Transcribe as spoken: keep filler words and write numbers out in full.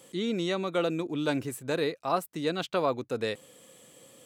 ಈ ನಿಯಮಗಳನ್ನು ಉಲ್ಲಂಘಿಸಿದರೆ ಆಸ್ತಿಯ ನಷ್ಟವಾಗುತ್ತದೆ.